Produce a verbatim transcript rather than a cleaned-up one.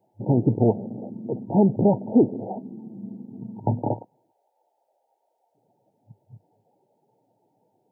Jag tänker på temperatur.